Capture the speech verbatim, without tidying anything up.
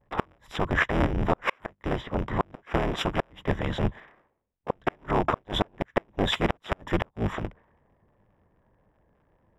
zu gestehen war schrecklich und Fein zugleich gewesen, und Andrew konnte sein Geständnis jederzeit widerrufen.